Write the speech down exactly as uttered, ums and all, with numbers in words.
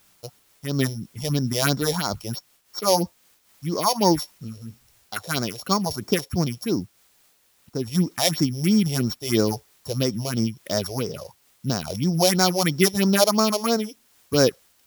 him and him and DeAndre Hopkins. So you almost, I kind of, it's almost a catch twenty-two because you actually need him still to make money as well. Now, you might not want to give him that amount of money, but